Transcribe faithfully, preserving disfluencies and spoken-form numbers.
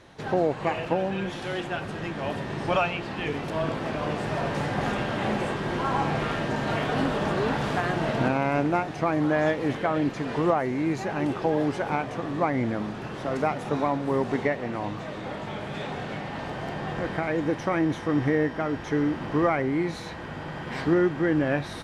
Four platforms. There is that to think of. What I need to do is and that train there is going to Grays and calls at Rainham. So that's the one we'll be getting on. Okay, the trains from here go to Grays, Shrewsbury Ness,